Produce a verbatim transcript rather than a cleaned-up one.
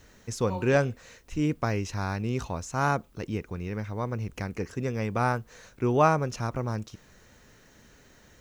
ในส่วนเรื่องที่ไปช้านี่ขอทราบละเอียดกว่านี้ได้ไหมครับว่ามันเหตุการณ์เกิดขึ้นยังไงบ้างหรือว่ามันช้าประมาณกี่